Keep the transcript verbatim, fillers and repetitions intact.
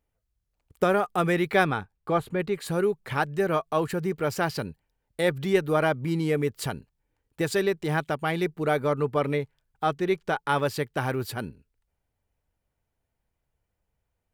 तर अमेरिकामा कस्मेटिक्सहरू खाद्य र औषधि प्रशासन, एफडिएद्वारा विनियमित छन्, त्यसैले त्यहाँ तपाईँले पुरा गर्नुपर्ने अतिरिक्त आवश्यकताहरू छन्।